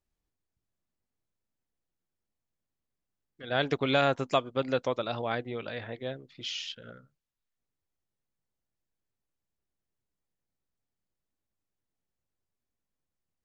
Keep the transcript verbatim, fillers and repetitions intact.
العيال دي كلها تطلع ببدلة تقعد على القهوة عادي ولا أي حاجة؟ مفيش؟